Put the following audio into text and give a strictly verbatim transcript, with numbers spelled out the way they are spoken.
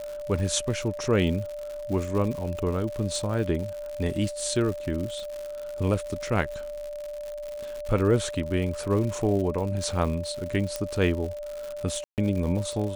when his special train was run onto an open siding near East Syracuse and left the track, Paderewski being thrown forward on his hands against the table and straining the muscles